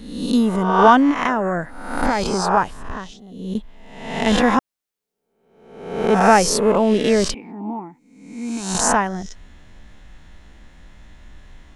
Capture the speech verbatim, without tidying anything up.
even one hour, cried his wife passionately, and her advice would only irritate her more. Remain silent.